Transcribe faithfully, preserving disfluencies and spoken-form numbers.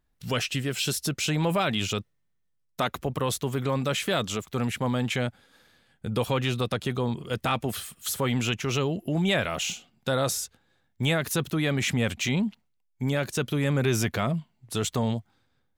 właściwie wszyscy przyjmowali, że tak po prostu wygląda świat, że w którymś momencie dochodzisz do takiego etapu w, w swoim życiu, że u, umierasz. Teraz nie akceptujemy śmierci, nie akceptujemy ryzyka. Zresztą